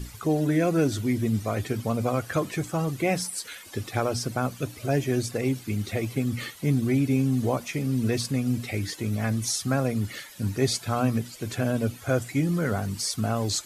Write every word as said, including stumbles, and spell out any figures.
Call the others. We've invited one of our Culture File guests to tell us about the pleasures they've been taking in reading, watching, listening, tasting and smelling. And this time it's the turn of perfumer and smells